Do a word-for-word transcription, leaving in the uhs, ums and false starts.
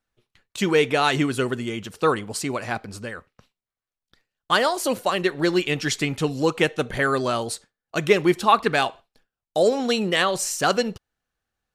to a guy who is over the age of thirty. We'll see what happens there. I also find it really interesting to look at the parallels. Again, we've talked about only now seven